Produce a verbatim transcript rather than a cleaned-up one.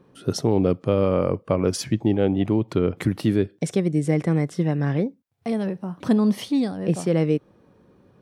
De toute façon, on n'a pas, par la suite, ni l'un ni l'autre, cultivé. Est-ce qu'il y avait des alternatives à Marie ? Ah, il n'y en avait pas. Prénom de fille, il n'y en avait Et pas. Et si elle avait